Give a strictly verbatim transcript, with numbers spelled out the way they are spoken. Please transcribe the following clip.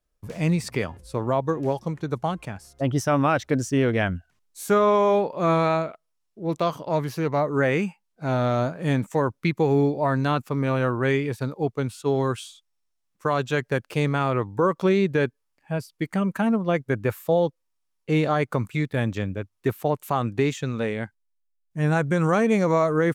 of any scale. So Robert, welcome to the podcast. Thank you so much. Good to see you again. So uh, we'll talk obviously about Ray. Uh, and for people who are not familiar, Ray is an open source project that came out of Berkeley that has become kind of like the default A I compute engine, the default foundation layer. And I've been writing about Ray